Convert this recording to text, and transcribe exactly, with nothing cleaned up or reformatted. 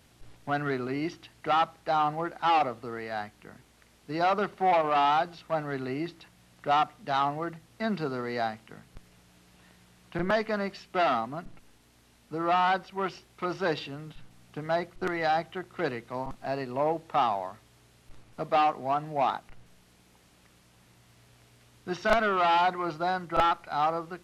when released, drop downward out of the reactor. The other four rods, when released, drop downward into the reactor. To make an experiment, the rods were positioned to make the reactor critical at a low power, about one watt. The center rod was then dropped out of the